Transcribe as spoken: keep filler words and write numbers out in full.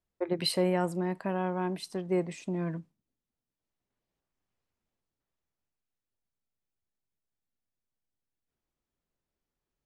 böyle bir şey yazmaya karar vermiştir diye düşünüyorum.